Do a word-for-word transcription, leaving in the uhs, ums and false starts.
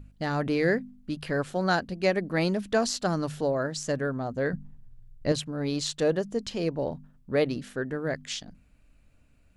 "Now, dear, be careful not to get a grain of dust on the floor," said her mother, as Marie stood at the table ready for direction.